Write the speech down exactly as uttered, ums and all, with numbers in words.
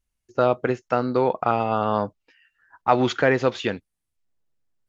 estaba prestando a, a buscar esa opción.